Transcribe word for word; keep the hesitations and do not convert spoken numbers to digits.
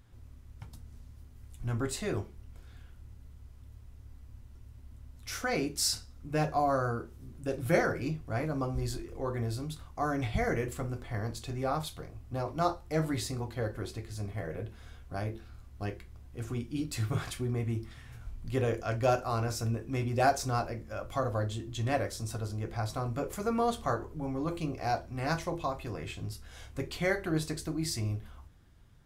Number two, traits that are that vary, right, among these organisms are inherited from the parents to the offspring. Now, not every single characteristic is inherited, right? Like if we eat too much, we maybe get a, a gut on us, and maybe that's not a, a part of our g genetics, and so it doesn't get passed on. But for the most part, when we're looking at natural populations, the characteristics that we see